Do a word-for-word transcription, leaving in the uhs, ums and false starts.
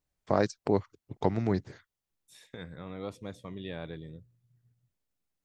Faz, pô, eu como muito. É um negócio mais familiar ali, né?